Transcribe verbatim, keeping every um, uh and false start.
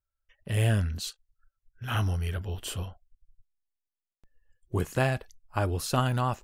Ends. Namo Mirabozo. With that, I will sign off